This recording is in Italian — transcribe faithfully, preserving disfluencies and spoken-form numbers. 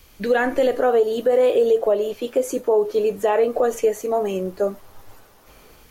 Durante le prove libere e le qualifiche si può utilizzare in qualsiasi momento.